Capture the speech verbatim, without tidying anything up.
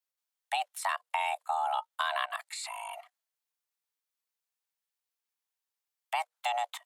Pizza ei kuulu ananakseen. Pettynyt